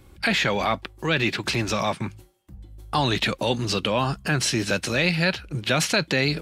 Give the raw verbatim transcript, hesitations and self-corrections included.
I show up, ready to clean the oven. Only to open the door and see that they had, just that day,